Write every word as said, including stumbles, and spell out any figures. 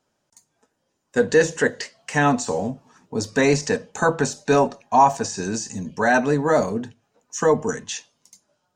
The district council was based at purpose-built offices in Bradley Road, Trowbridge.